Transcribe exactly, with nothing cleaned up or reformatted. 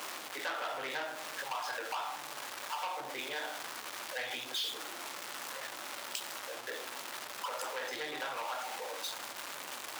kita nggak melihat ke masa depan apa pentingnya ranking tersebut. Ya. Dan konsekuensinya kita melakukan impor.